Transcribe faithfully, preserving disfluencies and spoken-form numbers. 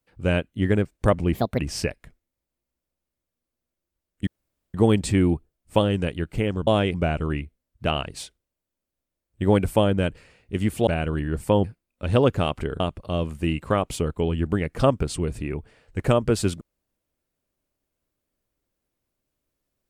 that you're going to probably feel pretty sick. You're going to find that your camera battery dies. You're going to find that if you fly a battery or your phone, a helicopter up of the crop circle, you bring a compass with you, the compass is